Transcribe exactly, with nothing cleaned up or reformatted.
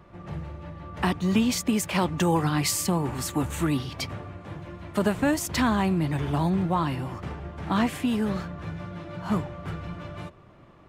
At least these Kaldorei souls were freed. For the first time in a long while, I feel hope.